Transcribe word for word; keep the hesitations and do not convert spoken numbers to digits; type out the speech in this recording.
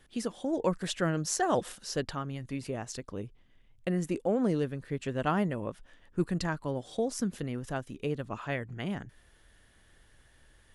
"He's a whole orchestra in himself," said Tommy enthusiastically, "and is the only living creature that I know of who can tackle a whole symphony without the aid of a hired man."